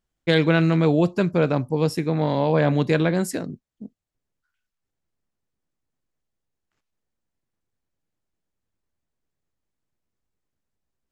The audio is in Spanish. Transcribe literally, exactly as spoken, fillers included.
Que algunas no me gusten, pero tampoco así como "Oh, voy a mutear la canción".